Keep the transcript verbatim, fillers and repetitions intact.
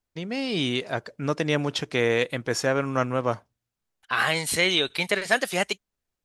Anime y ac- no tenía mucho que empecé a ver una nueva. Ah, en serio, qué interesante. Fíjate